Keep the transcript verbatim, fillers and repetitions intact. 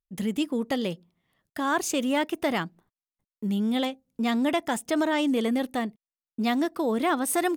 ധൃതി കൂട്ടല്ലേ. കാർ ശരിയാക്കിത്തരാം. നിങ്ങളെ ഞങ്ങടെ കസ്റ്റമറായി നിലനിർത്താൻ ഞങ്ങക്ക് ഒരവസരം